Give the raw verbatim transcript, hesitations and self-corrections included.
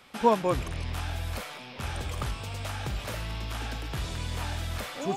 코 한번.